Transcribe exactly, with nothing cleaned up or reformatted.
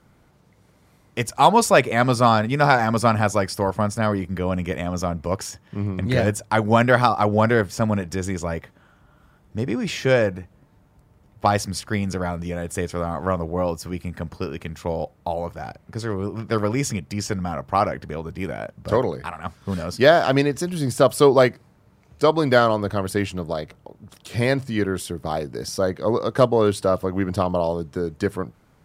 it's almost like Amazon. You know how Amazon has like storefronts now where you can go in and get Amazon books mm-hmm. and yeah. goods. I wonder how. I wonder if someone at Disney's like, maybe we should buy some screens around the United States or around the world so we can completely control all of that, because they're they're releasing a decent amount of product to be able to do that. But totally. I don't know. Who knows? Yeah, I mean, it's interesting stuff. So like doubling down on the conversation of like, can theaters survive this? Like a, a couple other stuff, like we've been talking about all the, the different